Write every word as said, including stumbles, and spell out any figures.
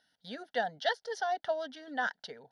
You've done just as I told you not to.